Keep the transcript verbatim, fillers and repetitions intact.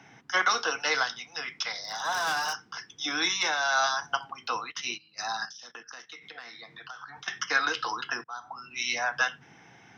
Các đối tượng đây là những người trẻ dưới uh, năm mươi tuổi thì uh, sẽ được uh, chính cái này và người ta khuyến khích cái lứa tuổi từ ba mươi uh, đến